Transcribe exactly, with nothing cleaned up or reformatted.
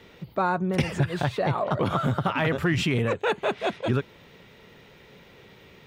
five minutes in the shower. I appreciate it. You look